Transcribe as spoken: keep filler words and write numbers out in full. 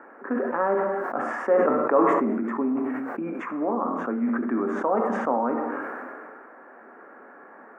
Could add a set of ghosting between each one. So you could do a side to side,